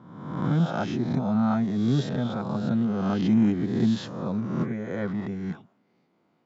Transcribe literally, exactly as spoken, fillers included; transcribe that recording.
Assisting online and news apps are constantly emerging with victims from everywhere every day.